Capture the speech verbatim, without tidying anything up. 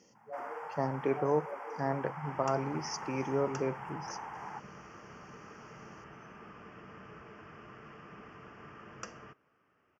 Cantaloupe and barley stereo labels.